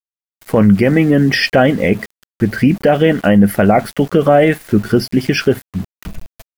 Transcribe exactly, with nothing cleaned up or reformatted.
von Gemmingen-Steineck betrieb darin eine Verlagsdruckerei für christliche Schriften.